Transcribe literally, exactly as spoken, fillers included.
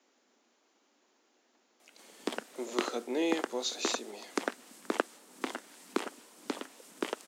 В выходные после семи.